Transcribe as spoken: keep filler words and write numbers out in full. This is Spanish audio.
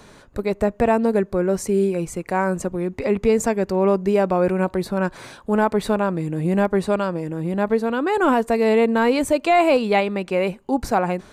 porque está esperando que el pueblo siga y se cansa, porque él, él piensa que todos los días va a haber una persona, una persona menos, y una persona menos, y una persona menos, hasta que nadie se queje y ya ahí me quedé. Ups, a la gente.